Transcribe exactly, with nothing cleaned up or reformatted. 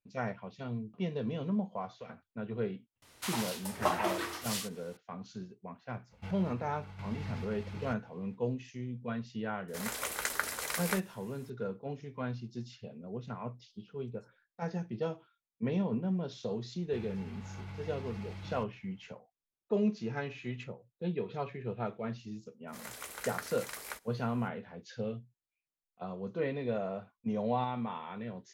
债好像变得没有那么划算，那就会进而影响到让整个房市往下走。通常大家房地产都会不断的讨论供需关系啊，人口。那在讨论这个供需关系之前呢，我想要提出一个大家比较没有那么熟悉的一个名词，这叫做有效需求。供给和需求跟有效需求它的关系是怎么样的？假设我想要买一台车，呃，我对那个牛啊马啊那种